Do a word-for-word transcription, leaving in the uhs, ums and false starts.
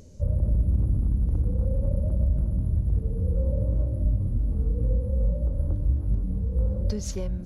Deuxième